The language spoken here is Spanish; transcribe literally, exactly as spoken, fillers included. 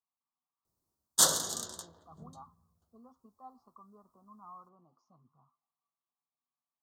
Si se estrangula, el hospital se convierte en una orden exenta.